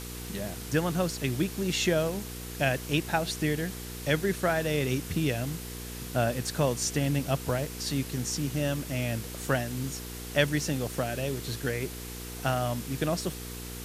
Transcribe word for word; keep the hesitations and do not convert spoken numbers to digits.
Yeah. Dylan hosts a weekly show at Ape House Theater every Friday at eight p.m. Uh, it's called Standing Upright, so you can see him and friends every single Friday, which is great. Um, you can also